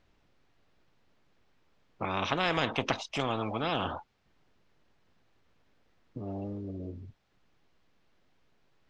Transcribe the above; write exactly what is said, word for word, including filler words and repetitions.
아, 하나에만 이렇게 딱 집중하는구나. 음,